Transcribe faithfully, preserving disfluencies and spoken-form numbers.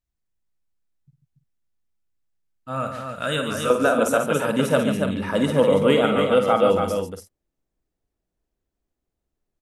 اه ايوه بالظبط. لا بس اصل الحديثه من الحديثه والقضيه انا كده صعبه قوي بس.